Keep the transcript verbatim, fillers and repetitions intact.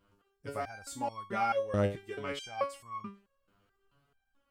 if I had a smaller guy where I could get my shots from.